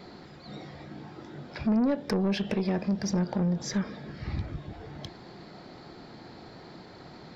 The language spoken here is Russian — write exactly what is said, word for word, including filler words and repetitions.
Мне тоже приятно познакомиться.